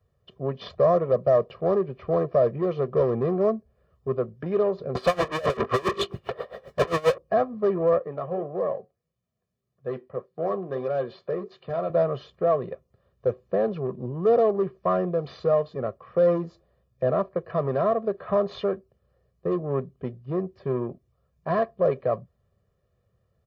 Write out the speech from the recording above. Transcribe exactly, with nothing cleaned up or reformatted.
which started about twenty to twenty-five years ago in England with the Beatles and some of the other groups, and they were everywhere in the whole world. They performed in the United States, Canada, and Australia. The fans would literally find themselves in a craze, and after coming out of the concert, they would begin to act like a